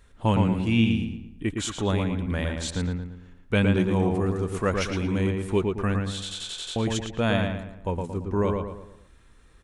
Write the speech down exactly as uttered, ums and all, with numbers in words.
"Hun-Hee," exclaimed Manston, bending over the freshly made footprints, moist bank of the brook.